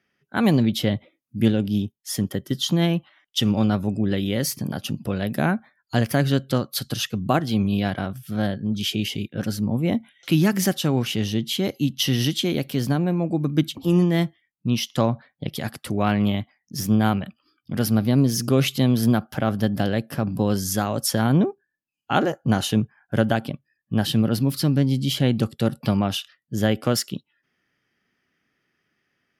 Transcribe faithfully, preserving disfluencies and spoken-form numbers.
a mianowicie biologii syntetycznej, czym ona w ogóle jest, na czym polega, ale także to, co troszkę bardziej mnie jara w dzisiejszej rozmowie, jak zaczęło się życie i czy życie, jakie znamy, mogłoby być inne niż to, jakie aktualnie znamy. Rozmawiamy z gościem z naprawdę daleka, bo zza oceanu, ale naszym rodakiem. Naszym rozmówcą będzie dzisiaj dr Tomasz Zajkowski.